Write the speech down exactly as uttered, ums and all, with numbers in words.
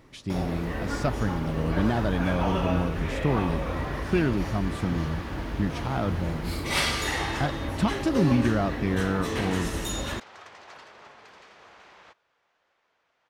understanding a suffering in the Lord. And now that I know a little bit more of your story that clearly comes from your, your childhood, uh, talk to the leader out there or